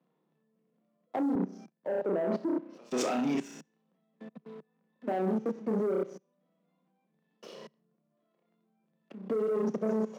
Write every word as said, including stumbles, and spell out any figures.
Anis aufgenommen. Das ist Anis. Nein, Anis ist Gewürz. Bildungsresistent.